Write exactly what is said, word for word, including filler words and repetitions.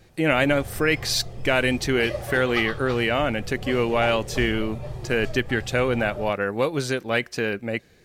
You know, I know Frakes got into it fairly early on. It took you a while to to dip your toe in that water. What was it like to make